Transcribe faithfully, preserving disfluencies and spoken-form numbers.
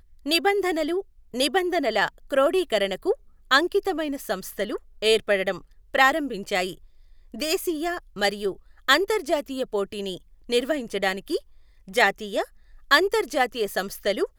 నిబంధనలు, నిబంధనల క్రోడీకరణకు అంకితమైన సంస్థలు ఏర్పడడం ప్రారంభించాయి, దేశీయ మరియు అంతర్జాతీయ పోటీని నిర్వహించడానికి జాతీయ, అంతర్జాతీయ సంస్థలు